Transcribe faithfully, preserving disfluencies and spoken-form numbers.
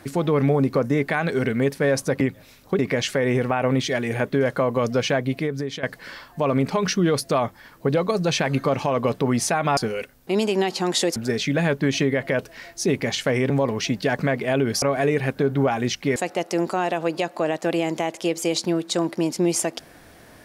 Fodor Mónika dékán örömét fejezte ki, hogy Székesfehérváron is elérhetőek a gazdasági képzések, valamint hangsúlyozta, hogy a gazdasági kar hallgatói számára ször. Mi mindig nagy hangsúlyt képzési lehetőségeket Székesfehérn valósítják meg először elérhető duális képzés. Fektettünk arra, hogy gyakorlatorientált képzést nyújtsunk, mint műszaki